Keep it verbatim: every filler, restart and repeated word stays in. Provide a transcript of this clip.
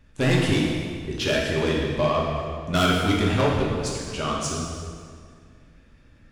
"Thank ye," ejaculated Bob. "Not if we can help it, Mister Johnson."